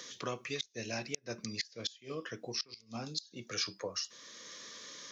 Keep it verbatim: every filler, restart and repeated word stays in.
pròpies de l'Àrea d'Administració, Recursos Humans i Pressupost.